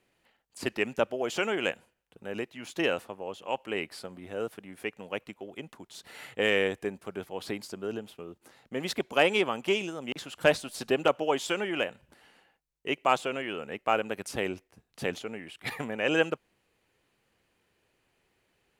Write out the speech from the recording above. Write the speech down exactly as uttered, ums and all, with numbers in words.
til dem, der bor i Sønderjylland. Den er lidt justeret fra vores oplæg, som vi havde, fordi vi fik nogle rigtig gode inputs øh, den på det, vores seneste medlemsmøde. Men vi skal bringe evangeliet om Jesus Kristus til dem, der bor i Sønderjylland. Ikke bare sønderjyderne, ikke bare dem, der kan tale, tale sønderjysk, men alle dem, der